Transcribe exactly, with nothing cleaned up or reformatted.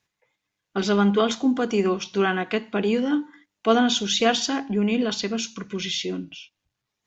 Els eventuals competidors durant aquest període poden associar-se i unir les seves proposicions.